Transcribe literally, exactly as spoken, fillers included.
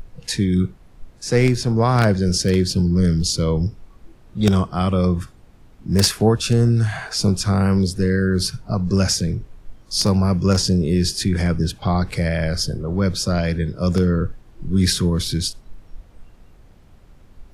to save some lives and save some limbs. So, you know, out of misfortune, sometimes there's a blessing. So my blessing is to have this podcast and the website and other resources